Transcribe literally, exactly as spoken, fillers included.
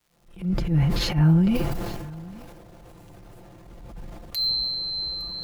into it, shall we?